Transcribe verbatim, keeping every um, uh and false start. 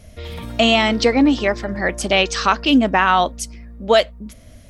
And you're going to hear from her today talking about what